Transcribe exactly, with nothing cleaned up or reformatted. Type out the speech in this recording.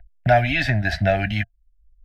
Now using this node, you